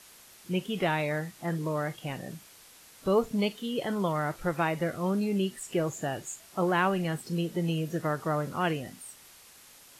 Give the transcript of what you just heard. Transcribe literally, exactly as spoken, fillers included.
Nikki Dyer and Laura Cannon. Both Nikki and Laura provide their own unique skill sets, allowing us to meet the needs of our growing audience.